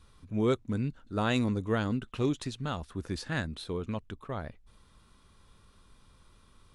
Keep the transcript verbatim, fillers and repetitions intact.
The workman, lying on the ground, closed his mouth with his hand so as not to cry.